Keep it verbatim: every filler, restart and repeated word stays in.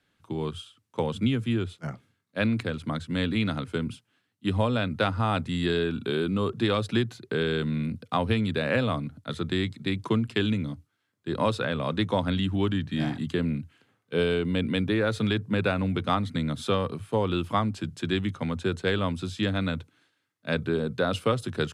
kurs, kurs niogfirs. Ja. Anden kaldes maksimal enoghalvfems. I Holland, der har de øh, noget, det er også lidt øh, afhængigt af alderen. Altså, det er, ikke, det er ikke kun kældninger. Det er også alder, og det går han lige hurtigt i, ja. igennem. Øh, men, men det er sådan lidt med, at der er nogle begrænsninger. Så for at lede frem til, til det, vi kommer til at tale om, så siger han, at, at øh, deres første